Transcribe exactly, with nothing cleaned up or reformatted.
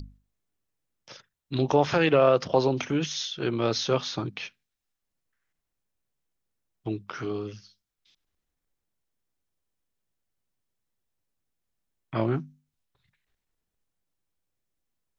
Mon grand frère, il a trois ans de plus et ma sœur cinq. Donc, euh, ah ouais?